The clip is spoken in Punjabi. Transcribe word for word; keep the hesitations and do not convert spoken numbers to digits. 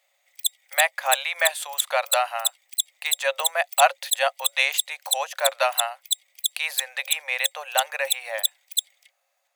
ਮੈਂ ਖਾਲੀ ਮਹਿਸੂਸ ਕਰਦਾ ਹਾਂ ਕਿ ਜਦੋਂ ਮੈਂ ਅਰਥ ਜਾਂ ਉਦੇਸ਼ ਦੀ ਖੋਜ ਕਰਦਾ ਹਾਂ ਕਿ ਜ਼ਿੰਦਗੀ ਮੇਰੇ ਤੋਂ ਲੰਘ ਰਹੀ ਹੈ।